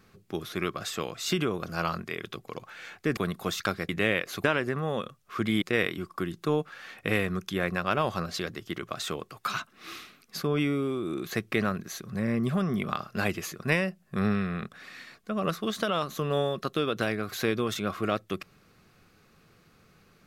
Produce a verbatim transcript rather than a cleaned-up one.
をする場所、資料が並んでいるところで、ここに腰掛けでそこ誰でもフリーでゆっくりと、えー、向き合いながらお話ができる場所とか、そういう設計なんですよね。日本にはないですよね。うん、だからそうしたらその例えば大学生同士がフラッと